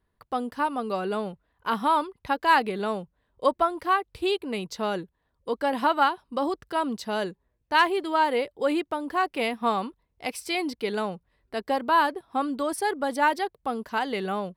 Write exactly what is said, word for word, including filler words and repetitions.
पङ्खा मंगौलहुँ आ हम ठका गेलहुँ, ओ पङ्खा ठीक नहि छल, ओकर हवा बहुत कम छल ताहि दुआरे ओहि पङ्खाकेँ हम एक्सचेंज केलहुँ, तकर बाद हम दोसर बजाजक पङ्खा लेलहुँ।